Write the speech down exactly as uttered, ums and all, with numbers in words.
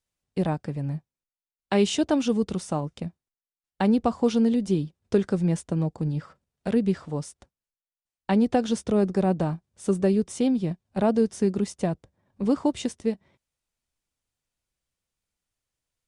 и раковины. А еще там живут русалки. Они похожи на людей, только вместо ног у них рыбий хвост. Они также строят города, создают семьи, радуются и грустят. В их обществе